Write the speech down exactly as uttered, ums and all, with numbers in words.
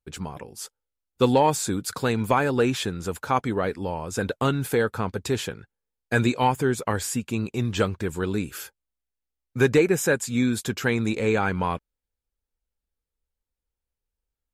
models. The lawsuits claim violations of copyright laws and unfair competition, and the authors are seeking injunctive relief. The datasets used to train the A I model